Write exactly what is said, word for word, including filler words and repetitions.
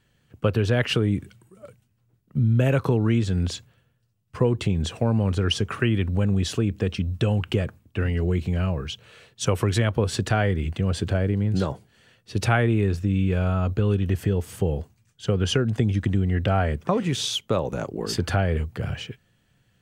but there's actually medical reasons, proteins, hormones that are secreted when we sleep that you don't get during your waking hours. So, for example, satiety. Do you know what satiety means? No. Satiety is the uh, ability to feel full. So there's certain things you can do in your diet. How would you spell that word? Satiety. Oh, gosh.